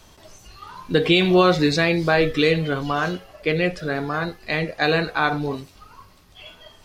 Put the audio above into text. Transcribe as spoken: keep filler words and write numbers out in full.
The game was designed by Glenn Rahman, Kenneth Rahman and Alan R. Moon.